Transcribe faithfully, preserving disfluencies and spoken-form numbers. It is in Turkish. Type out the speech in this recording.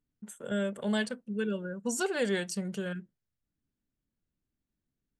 Evet, onlar çok güzel oluyor. Huzur veriyor çünkü.